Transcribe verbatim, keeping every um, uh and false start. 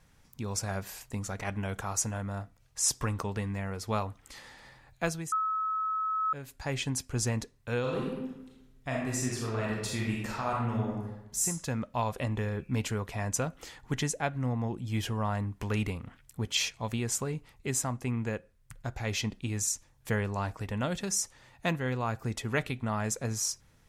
You also have things like adenocarcinoma sprinkled in there as well. As we see, of patients present early, and this is related to the cardinal symptom of endometrial cancer, which is abnormal uterine bleeding, which obviously is something that a patient is very likely to notice and very likely to recognise as